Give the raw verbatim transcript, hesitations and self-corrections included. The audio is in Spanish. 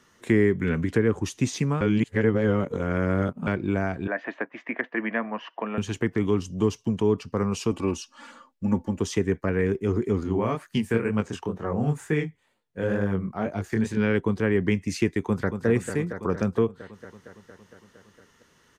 que la victoria justísima. La, la, las estadísticas terminamos con los expected goals dos punto ocho para nosotros, uno punto siete para el, el, el Riwaf, quince remates contra once, eh, acciones en el área contraria veintisiete contra trece, por lo tanto